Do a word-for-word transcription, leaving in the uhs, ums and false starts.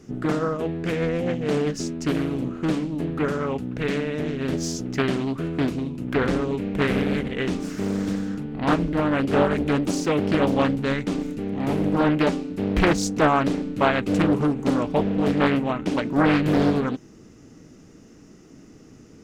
Girl piss to who? Girl piss to who? Girl piss. I'm gonna go against Sokyo one day. I'm gonna get pissed on by a two-who girl. Hopefully they want like Rain Moon or